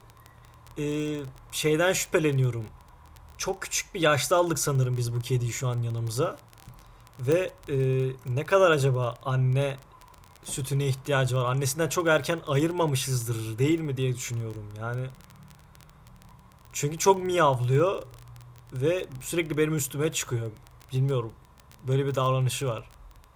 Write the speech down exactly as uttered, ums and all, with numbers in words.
Ee, şeyden şüpheleniyorum. Çok küçük bir yaşta aldık sanırım biz bu kediyi şu an yanımıza. Ve e, ne kadar acaba anne sütüne ihtiyacı var? Annesinden çok erken ayırmamışızdır değil mi diye düşünüyorum yani. Çünkü çok miyavlıyor ve sürekli benim üstüme çıkıyor. Bilmiyorum. Böyle bir davranışı var.